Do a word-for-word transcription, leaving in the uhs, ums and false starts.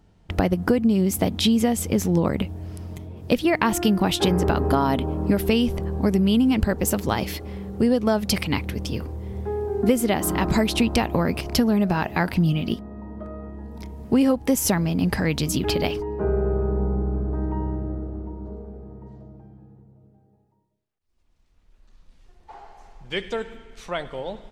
by the good news that Jesus is Lord. If you're asking questions about God, your faith, or the meaning and purpose of life, we would love to connect with you. Visit us at park street dot org to learn about our community. We hope this sermon encourages you today. Viktor Frankl